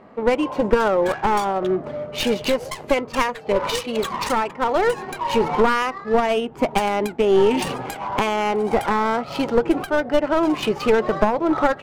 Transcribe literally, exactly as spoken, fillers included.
Ready to go. Um, she's just fantastic. She's tricolor. She's black, white, and beige, and uh, she's looking for a good home. She's here at the Baldwin Park